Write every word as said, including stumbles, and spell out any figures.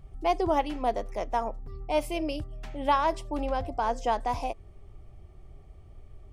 मैं तुम्हारी मदद करता हूँ। ऐसे में राज पूर्णिमा के पास जाता है